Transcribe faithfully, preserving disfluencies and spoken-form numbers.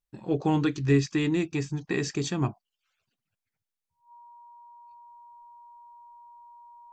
O konudaki desteğini kesinlikle es geçemem.